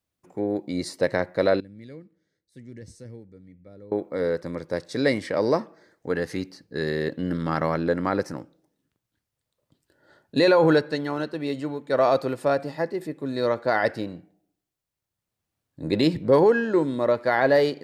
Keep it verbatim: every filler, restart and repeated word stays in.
ይስተካከላል የሚለውን ስጁድ ሰህው በሚባለው ትምርታችን ላይ ኢንሻአላህ ወደፊት እንማራዋለን ማለት ነው ሌላው ሁለተኛው ነጥብ يجب قراءة الفاتحة في كل ركعة እንግዲህ በሁሉም ረካዓ ላይ